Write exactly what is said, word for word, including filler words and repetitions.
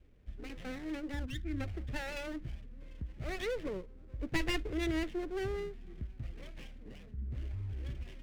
My phone ain't got nothing up to pay. What is it? Is that that international plan?